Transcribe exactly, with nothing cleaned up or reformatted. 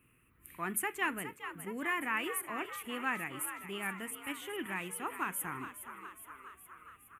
कौन सा चावल? बोरा राइस और छेवा rice, they are the special rice of Assam.